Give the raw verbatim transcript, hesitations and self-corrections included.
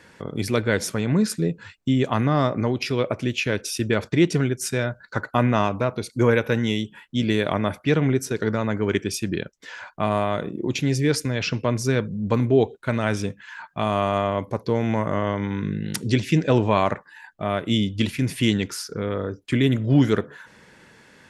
излагает свои мысли, и она научила отличать себя в третьем лице, как она, да, то есть говорят о ней, или она в первом лице, когда она говорит о себе. Очень известная шимпанзе Бонбо Канази, потом дельфин Элвар и дельфин Феникс, тюлень Гувер.